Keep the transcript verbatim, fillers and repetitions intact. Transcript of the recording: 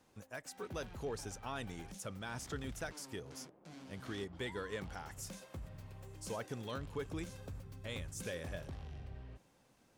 The expert-led courses I need to master new tech skills and create bigger impacts, so I can learn quickly and stay ahead.